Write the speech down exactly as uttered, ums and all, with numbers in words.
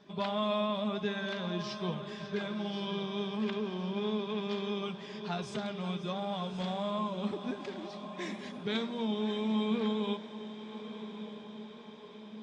بادش کن بمون حسن و داماد بمون